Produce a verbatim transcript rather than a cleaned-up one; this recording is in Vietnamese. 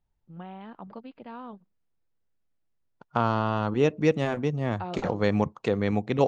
Ma á, ông có biết cái đó không? À, biết biết nha, biết nha. Ờ, kiểu về một kiểu về một cái đội